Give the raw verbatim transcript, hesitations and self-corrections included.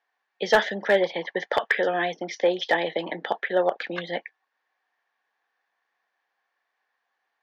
is often credited with popularising stage diving in popular rock music.